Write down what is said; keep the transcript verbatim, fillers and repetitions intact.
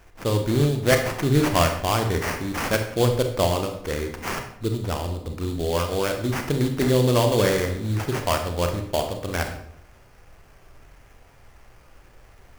So being vexed to his heart by this, he set forth at dawn of day, Little John with the blue boar, or at least to meet the yeoman on the way and ease his heart of what he thought of the matter.